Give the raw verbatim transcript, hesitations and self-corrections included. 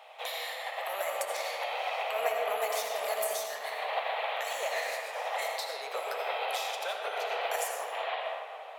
Moment. Moment, Moment, ich bin ganz sicher. Ah, hier. Entschuldigung. Stempel. Also.